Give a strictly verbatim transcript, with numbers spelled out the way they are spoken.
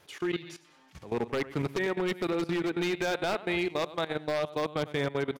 treat, a little break from the family for those of you that need that. Not me. Love my in-laws, love my family, but